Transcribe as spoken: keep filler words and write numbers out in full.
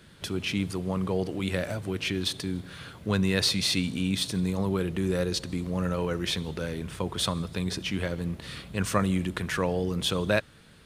to achieve the one goal that we have, which is to win the S E C East, and the only way to do that is to be one and oh every single day and focus on the things that you have in, in front of you to control. And so that